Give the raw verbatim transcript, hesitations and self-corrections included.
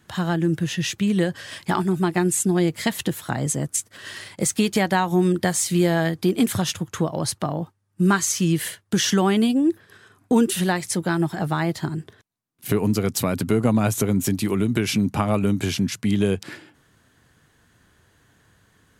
Paralympische Spiele ja auch nochmal ganz neue Kräfte freisetzt. Es geht ja darum, dass wir den Infrastrukturausbau massiv beschleunigen und vielleicht sogar noch erweitern. Für unsere zweite Bürgermeisterin sind die Olympischen, Paralympischen Spiele